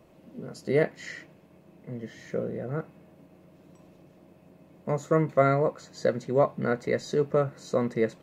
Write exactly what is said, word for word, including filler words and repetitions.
And that's the etch. Let me just show you that. Also from Vinylux, seventy watt, N R T S Super, Son T S